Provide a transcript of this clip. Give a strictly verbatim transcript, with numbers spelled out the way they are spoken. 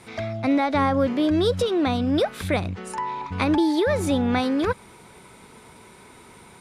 and that I would be meeting my new friends and be using my new